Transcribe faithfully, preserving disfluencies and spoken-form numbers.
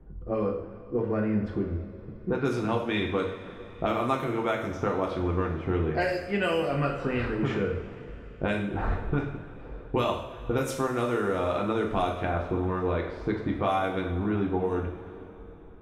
Oh, well, Lenny and Twiggy. That doesn't help me, but I'm not going to go back and start watching Laverne and Shirley. I, you know, I'm not saying that you should. And, well, that's for another uh, another podcast when we're like sixty-five and really bored.